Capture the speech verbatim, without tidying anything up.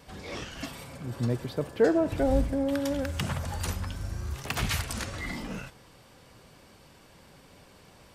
You can make yourself a turbocharger.